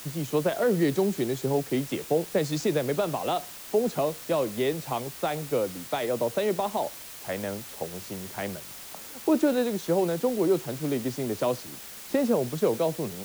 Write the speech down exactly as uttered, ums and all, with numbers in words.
经济说在二月中旬的时候可以解封，但是现在没办法了，封城要延长三个礼拜，要到三月八号才能重新开门。不过就在这个时候呢，中国又传出了一个新的消息。先前我不是有告诉您，